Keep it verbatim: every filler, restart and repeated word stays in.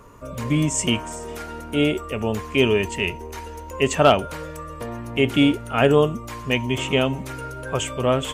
B six, এ এবং কে রয়েছে। এছাড়াও এটি আয়রন, ম্যাগনেসিয়াম, ফসফরাস